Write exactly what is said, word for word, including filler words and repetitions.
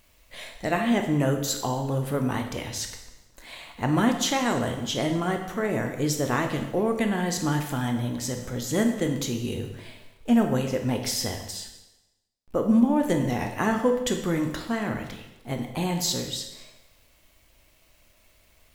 that I have notes all over my desk. And my challenge and my prayer is that I can organize my findings and present them to you in a way that makes sense. But more than that, I hope to bring clarity and answers